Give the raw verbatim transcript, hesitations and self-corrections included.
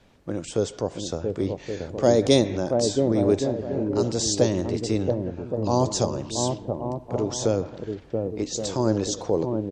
when it was first prophesied. We pray again that we would understand it in our times, but also its timeless quality.